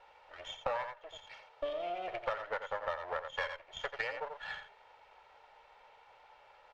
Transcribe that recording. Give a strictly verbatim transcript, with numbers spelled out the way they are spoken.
restantes e visualização da rua sete de setembro,